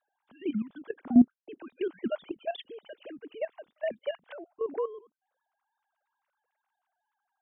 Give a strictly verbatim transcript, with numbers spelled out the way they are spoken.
Женя вздохнул и пустился во все тяжкие, совсем потеряв от страсти отца в голову.